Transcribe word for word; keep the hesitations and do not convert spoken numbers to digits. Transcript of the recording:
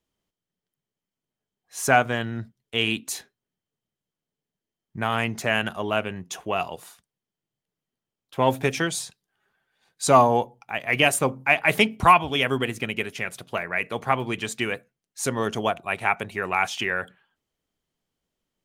seven, eight, nine, ten, eleven, twelve. twelve pitchers. So I, I guess the I, I think probably everybody's going to get a chance to play, right? They'll probably just do it similar to what like happened here last year.